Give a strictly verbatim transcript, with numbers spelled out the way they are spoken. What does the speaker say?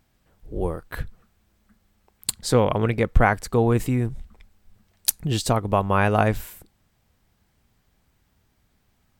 work. So I want to get practical with you. Just talk about my life.